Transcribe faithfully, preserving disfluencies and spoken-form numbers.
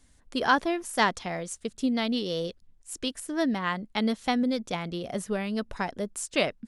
The author of Satires, fifteen ninety-eight, speaks of a man and effeminate dandy as wearing a partlet strip,